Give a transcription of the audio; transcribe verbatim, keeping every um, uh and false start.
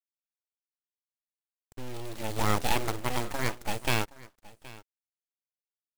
Về nhà thì em mình có lên kế hoạch để cho